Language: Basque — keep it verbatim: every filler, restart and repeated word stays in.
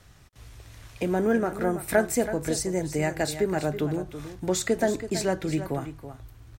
Emmanuel Macron, Frantziako presidenteak azpimarratu du bozketan islaturikoa.